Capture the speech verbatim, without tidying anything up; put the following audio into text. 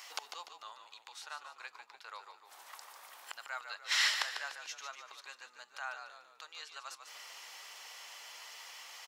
Udobną i posraną grę komputerową. Naprawdę, ta gra zniszczyła mnie pod względem mentalnym. To nie jest dla was...